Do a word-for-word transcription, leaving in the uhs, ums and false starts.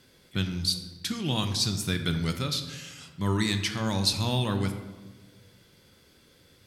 Been too long since they've been with us. Marie and Charles Hall are with